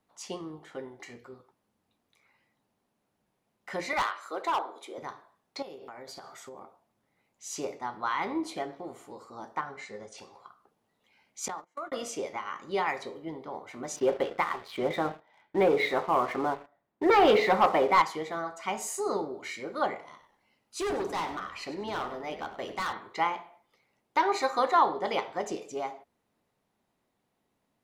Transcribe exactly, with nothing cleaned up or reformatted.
青春之歌》。可是啊，何兆武觉得这本小说写的完全不符合当时的情况。小说里写的啊，一二九运动，什么写北大的学生，那时候什么，那时候北大学生才四五十个人，就在马神庙的那个北大五斋。当时何兆武的两个姐姐